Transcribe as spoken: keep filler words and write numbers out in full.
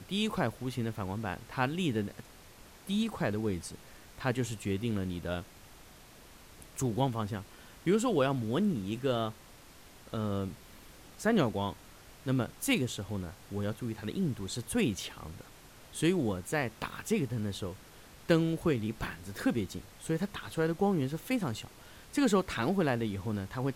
第一块弧形的反光板，它立的第一块的位置，它就是决定了你的主光方向。比如说我要模拟一个呃三角光，那么这个时候呢，我要注意它的硬度是最强的，所以我在打这个灯的时候，灯会离板子特别近，所以它打出来的光源是非常小。这个时候弹回来了以后呢，它会